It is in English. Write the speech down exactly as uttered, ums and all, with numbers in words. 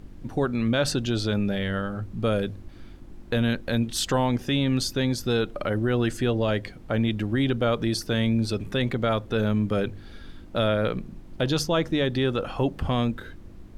important messages in there, but and and strong themes, things that I really feel like I need to read about these things and think about them. But uh, I just like the idea that Hope Punk